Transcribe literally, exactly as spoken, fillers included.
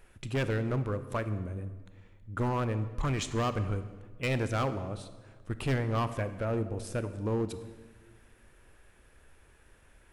Together, a number of fighting men had gone and punished Robin Hood and his outlaws for carrying off that valuable set of loads of